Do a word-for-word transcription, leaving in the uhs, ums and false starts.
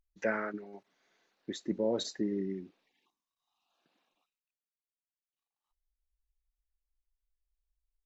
Milano, questi posti.